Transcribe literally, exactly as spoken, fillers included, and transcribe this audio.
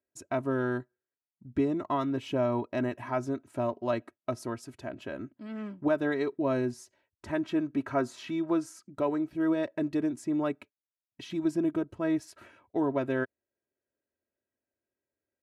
ever been on the show and it hasn't felt like a source of tension. Mm. Whether it was tension because she was going through it and didn't seem like she was in a good place, or whether